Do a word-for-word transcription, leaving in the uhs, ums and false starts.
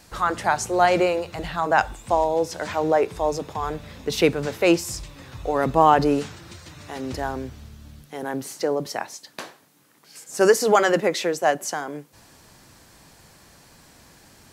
contrast lighting and how that falls, or how light falls upon the shape of a face or a body, and um, and I'm still obsessed. So this is one of the pictures that's um,